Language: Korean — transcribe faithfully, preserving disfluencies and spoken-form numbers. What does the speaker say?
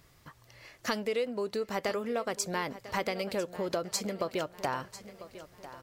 강들은 모두 바다로 흘러가지만 바다는 결코 넘치는 법이 없다.